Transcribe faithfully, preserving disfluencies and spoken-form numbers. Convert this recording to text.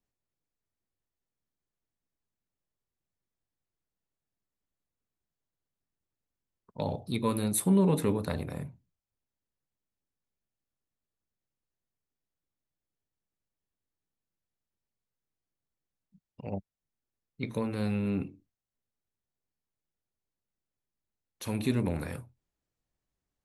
어, 이거는 손으로 들고 다니나요? 어, 이거는 전기를 먹나요?